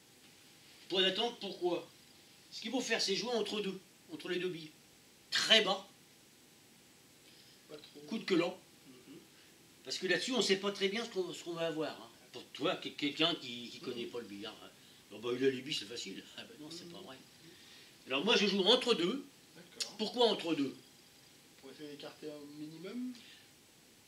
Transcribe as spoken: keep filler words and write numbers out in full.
Point d'attente, pourquoi? Ce qu'il faut faire, c'est jouer entre deux, entre les deux billes. Très bas. Pas trop. Coup de queue lent. Mm-hmm. Parce que là-dessus, on ne sait pas très bien ce qu'on qu'on va avoir. Hein. Pour toi, quelqu'un qui ne connaît pas le billard, hein. Oh bah, il a les billes, c'est facile. Ah ben non, c'est mm-hmm. pas vrai. Alors moi, je joue entre deux. Pourquoi entre deux? Pour essayer d'écarter un minimum.